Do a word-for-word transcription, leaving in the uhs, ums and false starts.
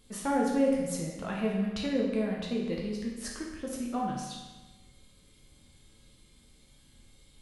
As far as we're concerned, I have a material guarantee that he's been scrupulously honest.